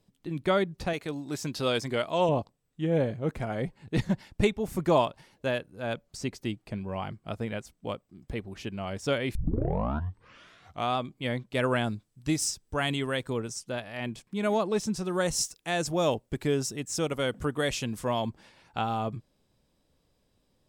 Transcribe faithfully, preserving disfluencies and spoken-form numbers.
and go take a listen to those and go, oh, yeah, okay. People forgot that uh, sixty can rhyme. I think that's what people should know. So if um, you know, get around this brand new record, it's the, and you know what, listen to the rest as well, because it's sort of a progression from um,